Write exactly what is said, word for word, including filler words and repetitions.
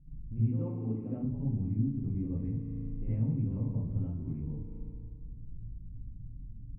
নিজৰ অধিকাংশ মূল্যও চুলিৰ বাবে তেওঁ নিজৰ কণ্ঠ লাভ কৰিব।